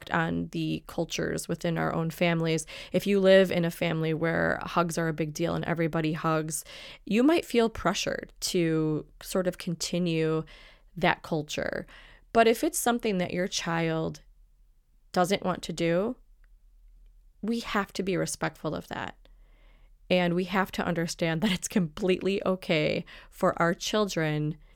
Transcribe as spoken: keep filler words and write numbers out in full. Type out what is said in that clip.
on the cultures within our own families. If you live in a family where hugs are a big deal and everybody hugs, you might feel pressured to sort of continue that culture. But if it's something that your child doesn't want to do, we have to be respectful of that. And we have to understand that it's completely okay for our children